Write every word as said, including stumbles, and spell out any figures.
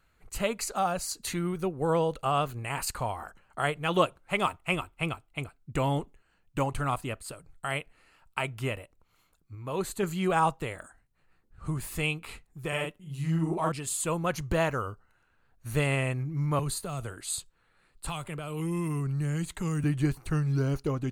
takes us to the world of NASCAR. All right. Now, look, hang on, hang on, hang on, hang on. Don't, don't turn off the episode. All right. I get it. Most of you out there who think that you are just so much better than most others, talking about, oh, NASCAR, they just turn left all the